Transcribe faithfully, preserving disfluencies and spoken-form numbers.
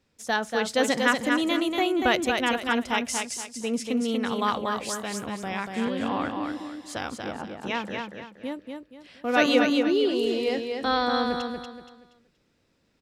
stuff, stuff which doesn't, which doesn't have, to have to mean anything, anything but taken out of context, context things can mean a lot worse than what they actually are. So, so yeah, yeah, yeah, yeah, yeah, yeah, yeah. What about you? What about you? Um,